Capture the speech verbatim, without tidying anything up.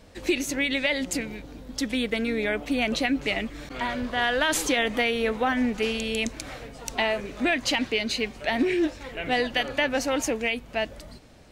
Feels really well to to be the new European champion. And uh, last year they won the uh, World Championship, and well, that that was also great. But